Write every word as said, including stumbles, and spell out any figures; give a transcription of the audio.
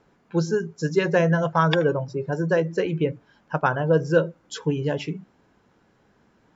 不是直接在那个发热的东西，它是在这一边，它把那个热吹下去。